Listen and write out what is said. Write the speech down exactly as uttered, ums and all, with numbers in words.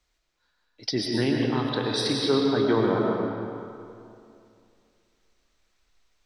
It is named after Isidro Ayora.